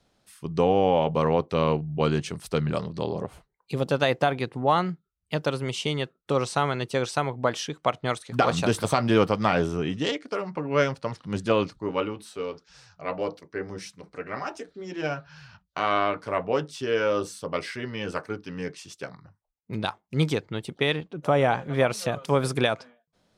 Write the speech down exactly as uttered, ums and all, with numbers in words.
до оборота более чем в сто миллионов долларов. И вот это iTarget One, это размещение то же самое на тех же самых больших партнерских да, площадках. Да, то есть на самом деле вот одна из идей, о которой мы поговорим, в том, что мы сделали такую эволюцию от работы преимущественно в программатик мире а к работе с большими закрытыми экосистемами. Да. Никит, ну теперь твоя версия, твой взгляд.